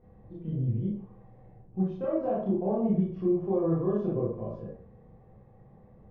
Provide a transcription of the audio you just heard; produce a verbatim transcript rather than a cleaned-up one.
E P D V, which turns out to only be true for a reversible process.